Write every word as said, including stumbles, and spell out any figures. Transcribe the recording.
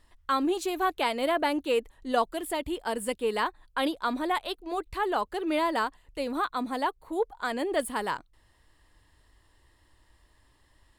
आम्ही जेव्हा कॅनरा बँकेत लॉकरसाठी अर्ज केला आणि आम्हाला एक मोठा लॉकर मिळाला तेव्हा आम्हाला खूप आनंद झाला.